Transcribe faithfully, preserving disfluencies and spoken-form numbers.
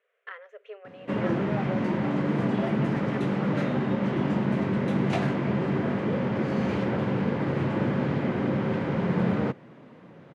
อ่านหนังสือพิมพ์วันนี้นะคะ